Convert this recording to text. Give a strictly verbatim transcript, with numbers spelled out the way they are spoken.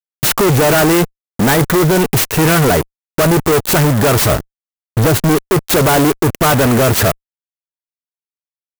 यसको जराले नाइट्रोजन स्थिरणलाई पनि प्रोत्साहित गर्छ, जसले उच्च बाली उत्पादन गर्छ।